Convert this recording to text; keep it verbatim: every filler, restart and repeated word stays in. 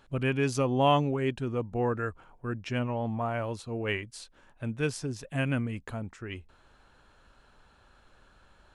but it is a long way to the border where General Miles awaits, and this is enemy country.